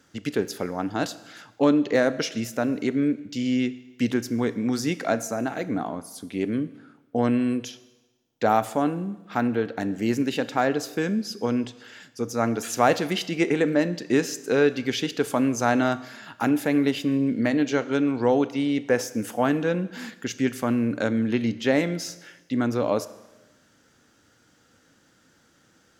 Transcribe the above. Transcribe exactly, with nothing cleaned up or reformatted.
die Beatles verloren hat. Und er beschließt dann eben, die Beatles-Musik als seine eigene auszugeben. Und davon handelt ein wesentlicher Teil des Films. Und sozusagen das zweite wichtige Element ist äh, die Geschichte von seiner anfänglichen Managerin, Roadie, besten Freundin, gespielt von ähm, Lily James, die man so aus